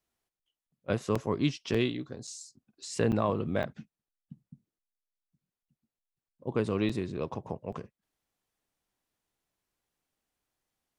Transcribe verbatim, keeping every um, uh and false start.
Right, so for each J, you can send out the map. Okay, so this is a Cocoon. Okay.